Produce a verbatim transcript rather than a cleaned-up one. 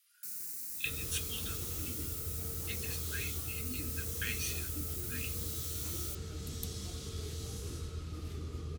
In its model, it is played in the Bayesian plane.